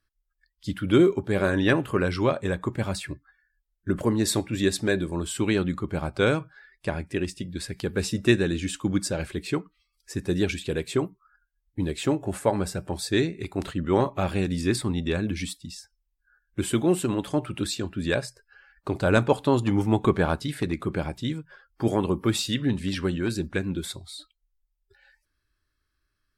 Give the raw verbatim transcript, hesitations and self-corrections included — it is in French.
qui tous deux opéraient un lien entre la joie et la coopération. Le premier s'enthousiasmait devant le sourire du coopérateur, caractéristique de sa capacité d'aller jusqu'au bout de sa réflexion, c'est-à-dire jusqu'à l'action, une action conforme à sa pensée et contribuant à réaliser son idéal de justice. Le second se montrant tout aussi enthousiaste quant à l'importance du mouvement coopératif et des coopératives pour rendre possible une vie joyeuse et pleine de sens.